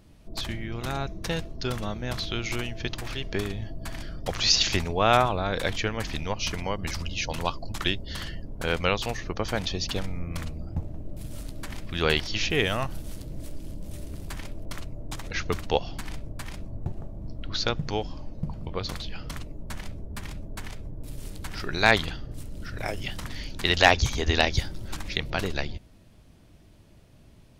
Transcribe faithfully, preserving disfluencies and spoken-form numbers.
Sur la tête de ma mère, ce jeu il me fait trop flipper. En plus il fait noir là, actuellement il fait noir chez moi, mais je vous dis je suis en noir complet. Euh, malheureusement je peux pas faire une facecam. Vous auriez kiffé hein. Je peux pas. Tout ça pour qu'on peut pas sortir. Je lag. Je lag. Il y a des lags, il y a des lags. J'aime pas les lags.